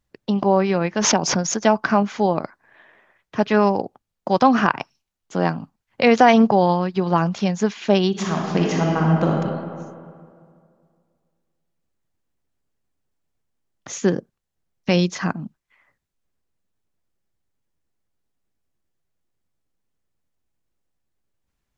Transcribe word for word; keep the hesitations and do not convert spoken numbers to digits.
英国有一个小城市叫康沃尔，它就果冻海这样。因为在英国有蓝天是非常非常难得的，是非常。